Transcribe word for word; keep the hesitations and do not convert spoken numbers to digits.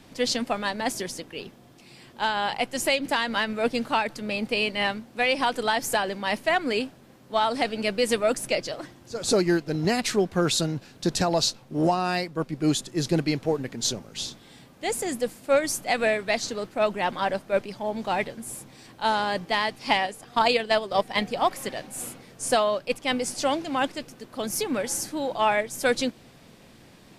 nutrition for my master's degree. Uh, at the same time, I'm working hard to maintain a very healthy lifestyle in my family while having a busy work schedule. So, so you're the natural person to tell us why Burpee Boost is going to be important to consumers. This is the first ever vegetable program out of Burpee Home Gardens uh, that has higher level of antioxidants. So it can be strongly marketed to the consumers who are searching